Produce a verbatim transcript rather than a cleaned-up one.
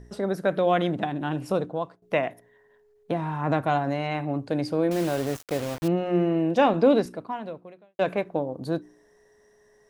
私がぶつかって終わりみたいになりそうで怖くって。いや、だからね、ほんとにそういう面であれですけど。うーん、じゃあどうですか？カナダはこれからじゃあ結構ず